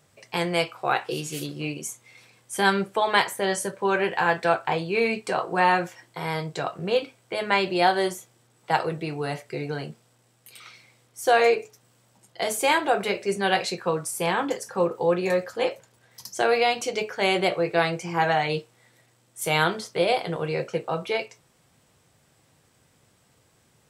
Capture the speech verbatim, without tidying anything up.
and they're quite easy to use. Some formats that are supported are .au, .wav and .mid. There may be others that would be worth Googling. So a sound object is not actually called sound, it's called audio clip. So we're going to declare that we're going to have a sound there, an audio clip object.